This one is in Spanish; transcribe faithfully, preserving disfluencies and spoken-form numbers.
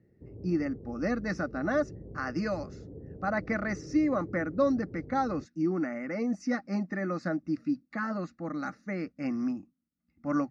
y del poder de Satanás a Dios, para que reciban perdón de pecados y una herencia entre los santificados por la fe en mí. Por lo